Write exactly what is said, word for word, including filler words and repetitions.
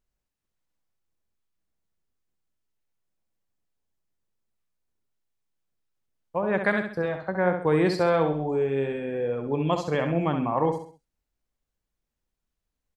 اه هي كانت حاجة كويسة و... والمصري عموما معروف